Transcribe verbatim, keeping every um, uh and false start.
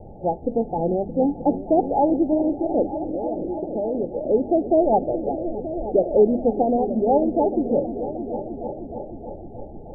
flexible financing, accept eligible insurance. Okay, with the H S A epic, get eighty percent off your entire kit.